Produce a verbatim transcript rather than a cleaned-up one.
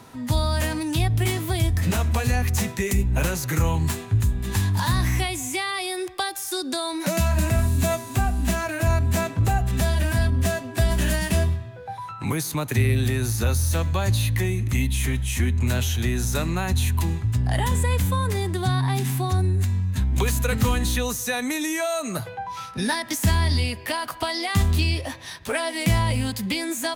бором не привык. На полях теперь разгром, а хозяин под судом. Мы смотрели за собачкой и чуть-чуть нашли заначку. Раз айфон и два айфон, быстро кончился миллион. Написали, как поляки проверяют бензовоз.